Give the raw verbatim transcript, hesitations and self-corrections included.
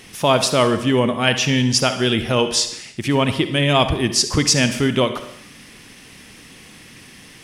five-star review on iTunes. That really helps. If you want to hit me up, it's quicksand food dot com.